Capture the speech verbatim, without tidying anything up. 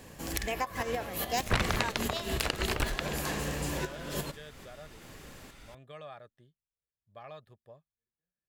내가 달려갈게. ଦ୍ୱାରରେ ମଙ୍ଗଳ ଆରତୀ, ବାଳ ଧୂପ,